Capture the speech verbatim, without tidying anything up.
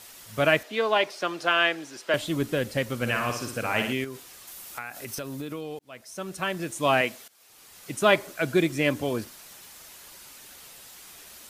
But I feel like sometimes, especially with the type of analysis that I do, uh, it's a little like sometimes it's like it's like a good example is